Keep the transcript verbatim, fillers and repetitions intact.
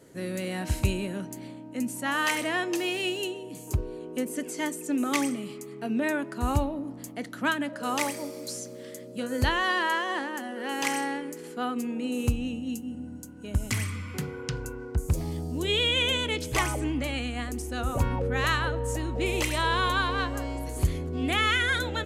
The way I feel inside of me, it's a testimony, a miracle. It chronicles your life for me. Yeah. With each passing day, I'm so proud to be yours. Now I'm